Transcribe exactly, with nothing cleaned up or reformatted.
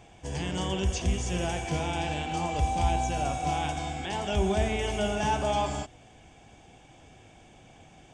And all the tears that I cried and all the fights that I fought melt away in the lab of